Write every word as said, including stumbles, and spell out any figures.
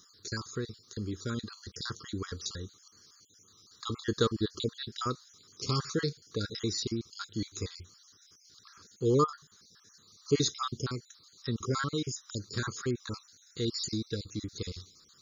Caffrey can be found on the Caffrey website, w w w dot caffrey dot a c dot u k, or please contact inquiries at caffrey dot a c dot u k.